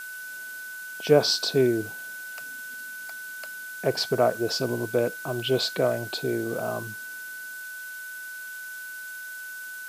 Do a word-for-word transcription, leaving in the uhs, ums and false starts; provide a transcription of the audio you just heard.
just to expedite this a little bit, I'm just going to um,